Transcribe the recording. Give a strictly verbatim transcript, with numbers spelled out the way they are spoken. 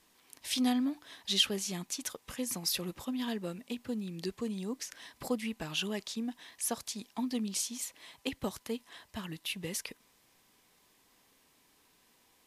Finalement, j'ai choisi un titre présent sur le premier album éponyme de Ponyhawks, produit par Joachim, sorti en deux mille six et porté par le tubesque